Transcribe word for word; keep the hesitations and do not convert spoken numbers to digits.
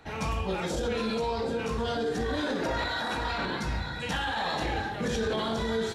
With the Chevy Boys Democratic Community. Al, Bishop Andre